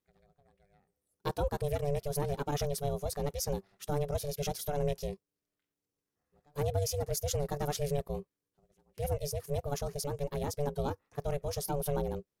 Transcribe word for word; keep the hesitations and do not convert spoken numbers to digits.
О том, как неверные меки узнали о поражении своего войска, написано, что они бросились бежать в сторону Мекки. Они были сильно пристыжены, когда вошли в Мекку. Первым из них в Мекку вошел Хисман бин Аяс бин Абдулла, который позже стал мусульманином.